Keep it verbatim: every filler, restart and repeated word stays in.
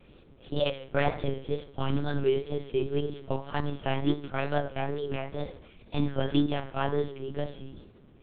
He expressed his disappointment with his siblings for understanding private family matters and hurting their father's legacy.